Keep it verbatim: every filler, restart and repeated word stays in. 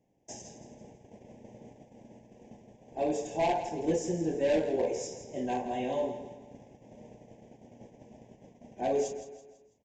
I was taught to listen to their voice and not my own. I was